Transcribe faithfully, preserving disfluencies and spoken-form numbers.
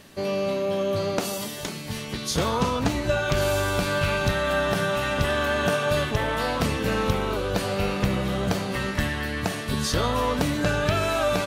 It's only love, only love. It's only love.